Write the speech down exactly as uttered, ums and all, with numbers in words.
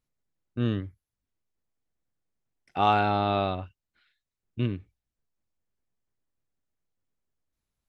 음. 아, 음.